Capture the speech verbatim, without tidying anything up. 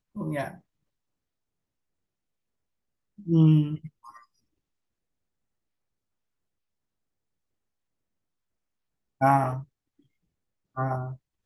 Công nhận. Ừ. À, à.